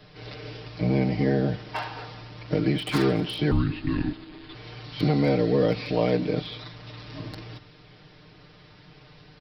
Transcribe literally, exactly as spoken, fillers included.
And then here, at least here in series now. So no matter where I slide this,